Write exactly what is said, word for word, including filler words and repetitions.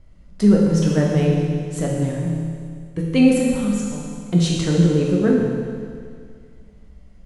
Do it, Mister Redmayne, said Mary. The thing is impossible, and she turned to leave the room.